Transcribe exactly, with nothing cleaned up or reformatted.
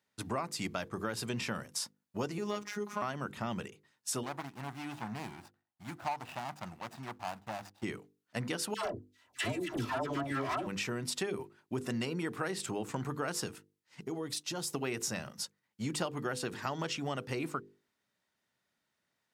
Is brought to you by Progressive Insurance. Whether you love true crime or comedy, celebrity interviews or news, you call the shots on what's in your podcast queue. And guess what? You can call on your auto insurance too with the Name Your Price tool from Progressive. It works just the way it sounds. You tell Progressive how much you want to pay for